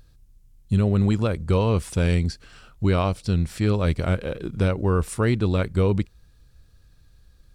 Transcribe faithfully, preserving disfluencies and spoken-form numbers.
You know, when we let go of things, we often feel like I, that we're afraid to let go because